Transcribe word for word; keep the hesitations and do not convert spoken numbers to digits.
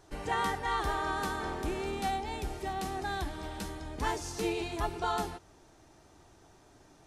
있잖아, 위에 있잖아. 다시 한번